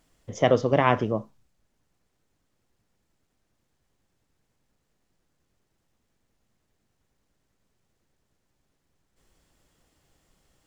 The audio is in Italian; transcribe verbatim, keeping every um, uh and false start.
Pensiero socratico.